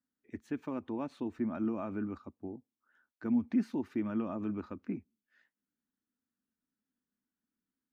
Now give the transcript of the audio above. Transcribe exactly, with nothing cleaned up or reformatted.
את ספר התורה שורפים על לא עוול בכפו, גם אותי שורפים על לא עוול בכפי.